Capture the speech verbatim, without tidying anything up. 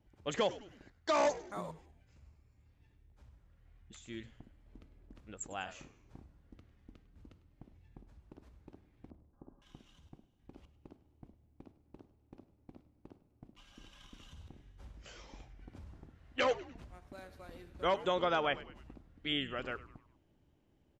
Let's go. Go. Oh. This dude. I'm the Flash. Nope. My flashlight is nope, don't go that way. He's right there.